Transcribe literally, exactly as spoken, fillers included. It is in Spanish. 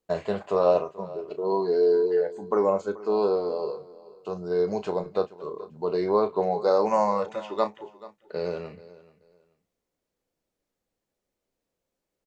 Eh, tienes toda la razón, desde luego que el fútbol y baloncesto eh, son de mucho contacto, por igual como cada uno está en su campo. Eh,